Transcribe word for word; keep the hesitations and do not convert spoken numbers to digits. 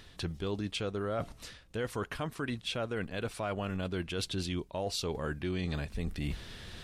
to build each other up. Therefore, comfort each other and edify one another just as you also are doing. And I think the